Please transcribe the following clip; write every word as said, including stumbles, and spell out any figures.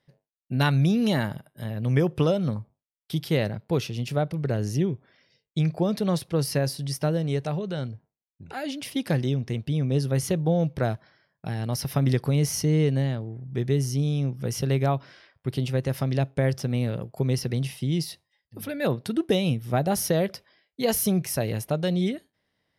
na minha, no meu plano, o que que era? Poxa, a gente vai pro Brasil enquanto o nosso processo de cidadania tá rodando. Aí a gente fica ali um tempinho mesmo, vai ser bom pra a nossa família conhecer, né? O bebezinho, vai ser legal, porque a gente vai ter a família perto também, o começo é bem difícil. Eu falei, meu, tudo bem, vai dar certo. E assim que sair a cidadania,